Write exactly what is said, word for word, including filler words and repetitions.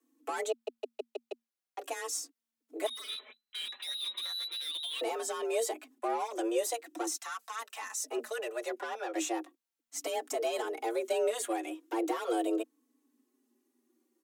Podcasts, Amazon Music, for all the music plus top podcasts included with your Prime membership. Stay up to date on everything newsworthy by downloading the